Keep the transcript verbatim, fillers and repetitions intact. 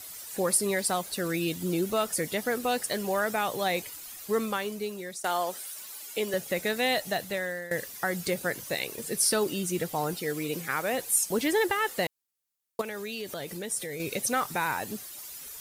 forcing yourself to read new books or different books, and more about like reminding yourself in the thick of it that there are different things. It's so easy to fall into your reading habits, which isn't a bad thing. When I read like mystery, it's not bad.